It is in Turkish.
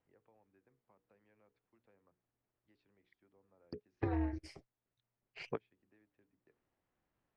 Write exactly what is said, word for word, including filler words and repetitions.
yapamam dedim. Part time yerine artık full time'a geçirmek istiyordu onlar herkes. Evet. O şekilde bitirdik de.